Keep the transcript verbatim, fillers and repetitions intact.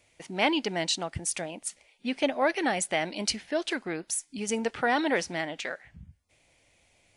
With many dimensional constraints, you can organize them into filter groups using the Parameters Manager.